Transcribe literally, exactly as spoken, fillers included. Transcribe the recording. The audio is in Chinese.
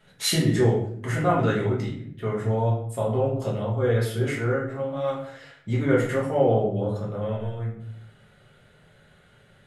心里就不是那么的有底，就是说房东可能会随时说一个月之后我可能